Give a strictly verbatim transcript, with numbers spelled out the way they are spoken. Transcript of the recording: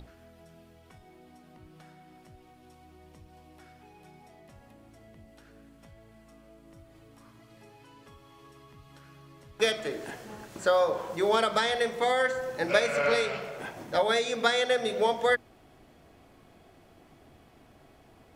Get to. So you want to band them first, and basically the way you band them, you one person.